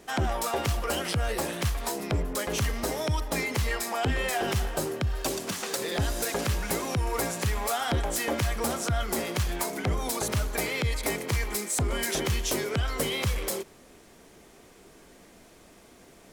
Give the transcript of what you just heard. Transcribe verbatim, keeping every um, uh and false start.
воображая, ну почему ты не моя? Я так люблю раздевать тебя глазами, люблю смотреть, как ты танцуешь вечерами.